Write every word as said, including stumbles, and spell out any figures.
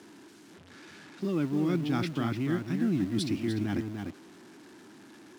Hello everyone, Josh Brown here. I know you're used to hearing that